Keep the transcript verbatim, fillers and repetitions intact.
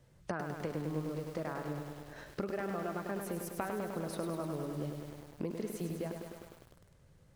Tante del mondo letterario. Programma una vacanza in Spagna con la sua nuova moglie, mentre Silvia